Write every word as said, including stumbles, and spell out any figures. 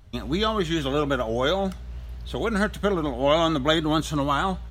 We always use a little bit of oil, so it wouldn't hurt to put a little oil on the blade once in a while.